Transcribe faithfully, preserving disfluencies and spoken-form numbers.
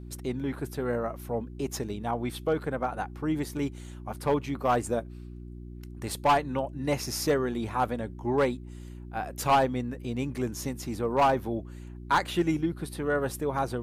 in Lucas Torreira from Italy. Now, we've spoken about that previously. I've told you guys that despite not necessarily having a great uh, time in, in England since his arrival, actually Lucas Torreira still has a